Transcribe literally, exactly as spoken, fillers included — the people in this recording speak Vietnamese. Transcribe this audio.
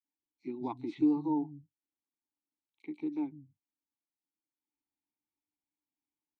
Kiểu hoặc ngày xưa cô. Cái cái đó.